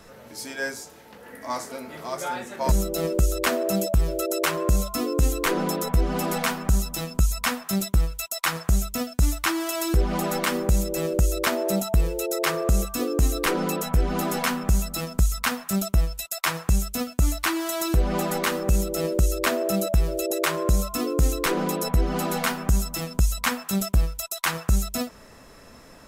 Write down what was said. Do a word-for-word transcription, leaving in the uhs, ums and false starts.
You see this? Austin, Austin Paul.